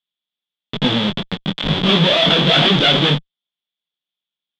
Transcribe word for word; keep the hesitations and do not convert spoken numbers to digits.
I think that